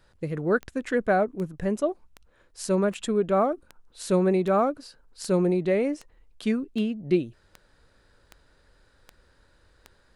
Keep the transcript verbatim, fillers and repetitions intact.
They had worked the trip out with a pencil. So much to a dog, so many dogs, so many days, Q E D.